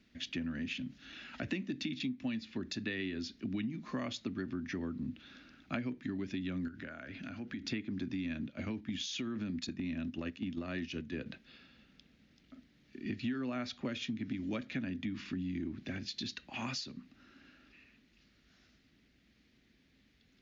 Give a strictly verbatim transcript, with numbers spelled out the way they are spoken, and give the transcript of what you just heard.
next generation. I think the teaching points for today is when you cross the River Jordan, I hope you're with a younger guy. I hope you take him to the end. I hope you serve him to the end like Elijah did. If your last question could be, what can I do for you? That's just awesome.